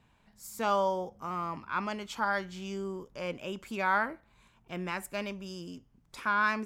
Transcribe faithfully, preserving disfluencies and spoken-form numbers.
So um, I'm going to charge you an A P R, and that's going to be times